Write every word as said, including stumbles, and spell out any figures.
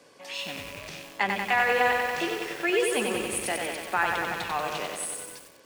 An area increasingly studied by dermatologists.